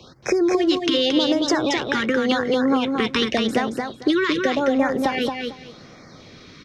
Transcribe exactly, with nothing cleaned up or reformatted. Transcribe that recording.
Khu nhiệt kế mọi nên chọn loại có đầu nhọn linh hoạt và tay cầm rộng, những loại cờ đầu nhọn dài.